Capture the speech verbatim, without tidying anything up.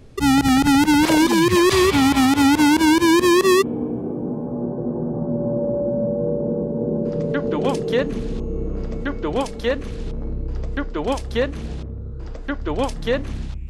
Shoot the wolf, kid. Shoot the wolf, kid. Shoot the wolf, kid. Shoot the wolf, kid.